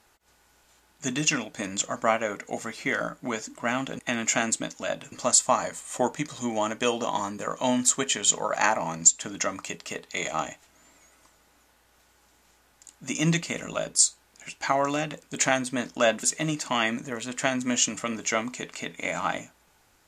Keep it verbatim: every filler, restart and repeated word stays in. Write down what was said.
The digital pins are brought out over here with ground and a transmit L E D plus five for people who want to build on their own switches or add-ons to the DrumKit Kit A I. The indicator L E Ds. There's power L E D. The transmit L E D is any time there is a transmission from the DrumKit Kit A I.